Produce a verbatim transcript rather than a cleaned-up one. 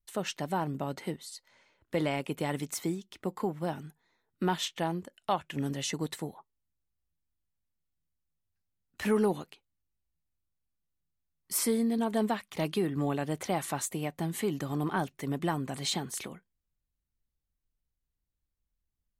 första varmbadhus, beläget i Arvidsvik på Koön, Marstrand arton tjugotvå. Prolog. Synen av den vackra gulmålade träfastigheten fyllde honom alltid med blandade känslor.